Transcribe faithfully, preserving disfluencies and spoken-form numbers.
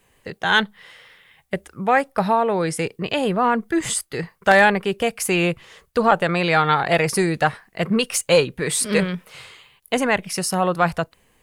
pystytään. Että vaikka haluisi, niin ei vaan pysty. Tai ainakin keksii tuhat ja miljoonaa eri syytä, että miksi ei pysty. Mm. Esimerkiksi jos sä haluat vaihtaa